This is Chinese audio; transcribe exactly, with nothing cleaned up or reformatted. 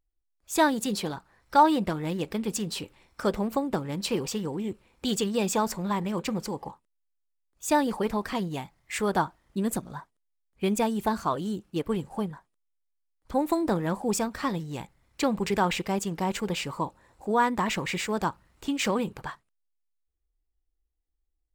向义进去了，高印等人也跟着进去，可童风等人却有些犹豫，毕竟燕霄从来没有这么做过。向义回头看一眼，说道：“你们怎么了？人家一番好意也不领会吗？”童风等人互相看了一眼，正不知道是该进该出的时候，胡安打手势说道：“听首领的吧。”